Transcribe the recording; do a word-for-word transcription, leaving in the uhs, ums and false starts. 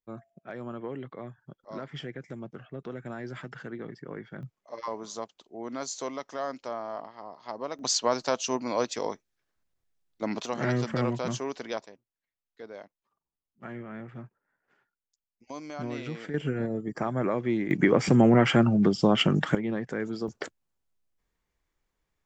اه ايوه، ما انا بقول لك اه. لا، اه. في شركات لما تروح لها تقول لك انا عايزه حد خريج اي تي اي، فاهم. اه بالظبط، وناس تقول لك لا انت ه- هقبلك بس بعد تلات شهور من اي تي اي، لما تروح هناك ايوه تتدرب فاهمك تلات اه. شهور وترجع تاني كده يعني. ايوه ايوه فاهم. المهم هو الجوب يعني. فير آه، بيتعمل اه بي... بيبقى اصلا معمول عشانهم بالظبط، عشان خريجين اي تي اي بالظبط.